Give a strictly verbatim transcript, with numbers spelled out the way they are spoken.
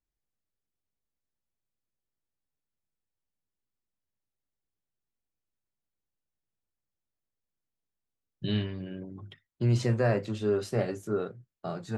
嗯，因为现在就是 C S，呃，就